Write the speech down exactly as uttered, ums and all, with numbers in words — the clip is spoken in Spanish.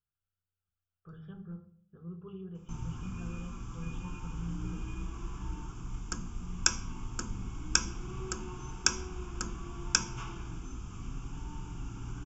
Por ejemplo, el grupo libre y los fundadores pueden ser fácilmente elegidos.